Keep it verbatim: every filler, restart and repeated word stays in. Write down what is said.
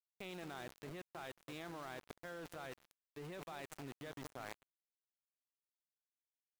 Canaanites, the Hittites, the Amorites, the Perizzites, the Hivites, and the Jebusites.